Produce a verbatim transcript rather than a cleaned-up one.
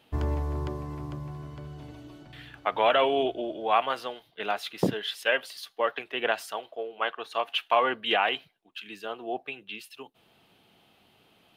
Agora o, o, o Amazon Elasticsearch Service suporta a integração com o Microsoft Power B I, utilizando o OpenDistro